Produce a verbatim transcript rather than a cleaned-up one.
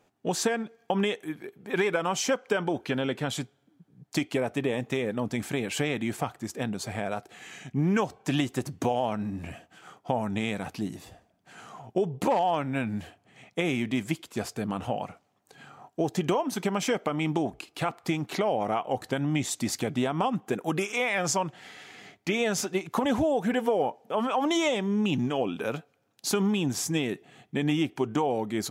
Och sen om ni redan har köpt den boken eller kanske tycker att det inte är någonting för er, så är det ju faktiskt ändå så här att något litet barn har ni i ert liv. Och barnen är ju det viktigaste man har. Och till dem så kan man köpa min bok Kapten Klara och den mystiska diamanten. Och det är en sån... Det är en sån kom ni ihåg hur det var? Om, om ni är i min ålder så minns ni när ni gick på dagis